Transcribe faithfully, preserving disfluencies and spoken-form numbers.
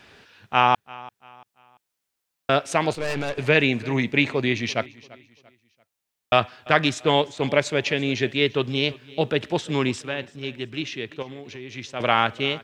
A, a, a, a samozrejme verím v druhý príchod Ježiša. A takisto som presvedčený, že tieto dni opäť posunuli svet niekde bližšie k tomu, že Ježiš sa vráti.